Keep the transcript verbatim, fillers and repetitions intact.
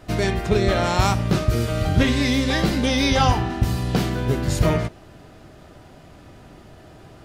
been clear, leading me on with the smoke.